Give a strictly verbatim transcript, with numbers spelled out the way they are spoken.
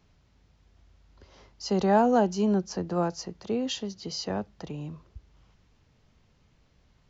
сериал одиннадцать двадцать три шестьдесят три